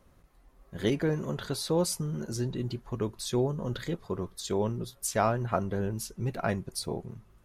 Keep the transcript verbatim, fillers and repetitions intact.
Regeln und Ressourcen sind in die Produktion und Reproduktion sozialen Handelns mit einbezogen.